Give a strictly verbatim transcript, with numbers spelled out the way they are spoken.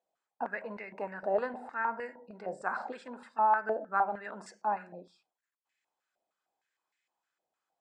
Aber in der generellen Frage, in der sachlichen Frage waren wir uns einig.